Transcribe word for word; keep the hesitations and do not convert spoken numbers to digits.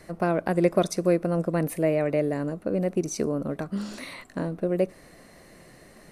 അപ്പോൾ അതിൽ കുറച്ച് പോയപ്പോൾ നമുക്ക് മനസ്സിലായി അവിടെയല്ലാന്ന്. അപ്പോൾ പിന്നെ തിരിച്ചു പോന്നു കേട്ടോ. അപ്പോൾ ഇവിടെ